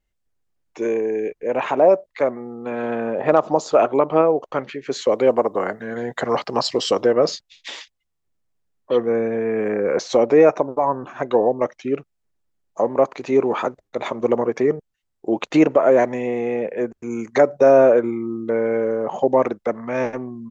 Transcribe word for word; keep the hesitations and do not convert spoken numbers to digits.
آه، رحلات كان آه، هنا في مصر اغلبها، وكان في في السعوديه برضه، يعني يعني يمكن رحت مصر والسعوديه بس. آه، السعوديه طبعا حج وعمره كتير، عمرات كتير وحج الحمد لله مرتين وكتير بقى يعني. الجدة، الخبر، الدمام،